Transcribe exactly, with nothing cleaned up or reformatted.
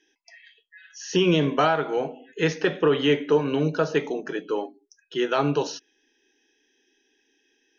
Sin embargo, este proyecto nunca se concretó, quedando